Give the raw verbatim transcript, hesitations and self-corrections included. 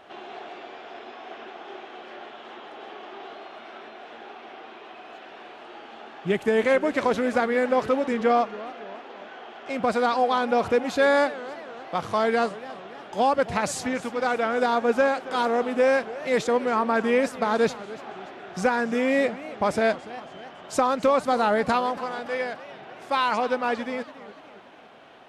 یک دقیقه بود که خودش روی زمین انداخته بود. اینجا این پاس در عمق انداخته میشه و خارج از قاب تصویر توپو در دهنه دروازه قرار میده. این اشتباه محمدی است. بعدش زندی، پاس سانتوس و ضربه تمام کننده فرهاد مجیدی.